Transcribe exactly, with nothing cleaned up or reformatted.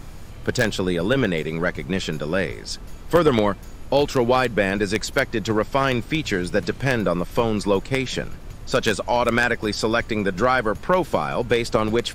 potentially eliminating recognition delays. Furthermore, ultra-wideband is expected to refine features that depend on the phone's location, such as automatically selecting the driver profile based on which